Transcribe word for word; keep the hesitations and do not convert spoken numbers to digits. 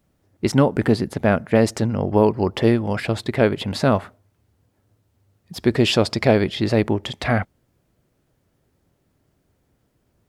is not because it's about Dresden or World War Two or Shostakovich himself. It's because Shostakovich is able to tap